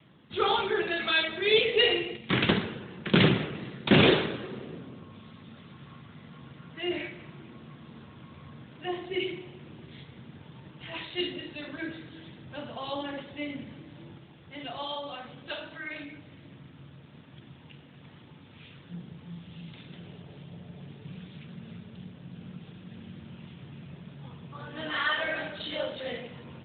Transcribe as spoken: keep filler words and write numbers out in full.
Stronger than my reason. There. That's it. Passion is the root of all our sins and all our suffering. On the matter of children,